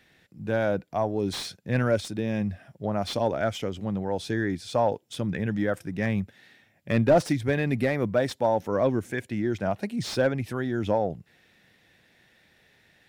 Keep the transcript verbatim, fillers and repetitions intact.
that I was interested in when I saw the Astros win the World Series. I saw some of the interview after the game. And Dusty's been in the game of baseball for over fifty years now. I think he's seventy-three years old.